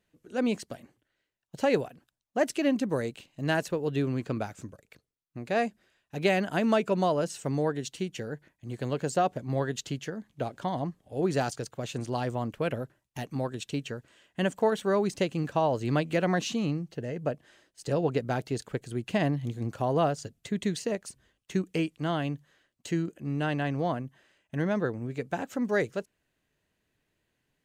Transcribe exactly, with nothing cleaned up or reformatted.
Let me explain. I'll tell you what. Let's get into break, and that's what we'll do when we come back from break. Okay? Again, I'm Michael Mullis from Mortgage Teacher, and you can look us up at mortgage teacher dot com. Always ask us questions live on Twitter at Mortgage Teacher. And, of course, we're always taking calls. You might get a machine today, but still, we'll get back to you as quick as we can, and you can call us at two two six, two eight nine, two nine nine one. And remember, when we get back from break, let's